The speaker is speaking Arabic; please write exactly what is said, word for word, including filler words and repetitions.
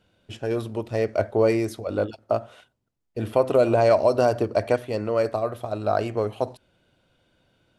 مش هيظبط هيبقى كويس ولا لا. الفترة اللي هيقعدها هتبقى كافية ان هو يتعرف على اللعيبة ويحط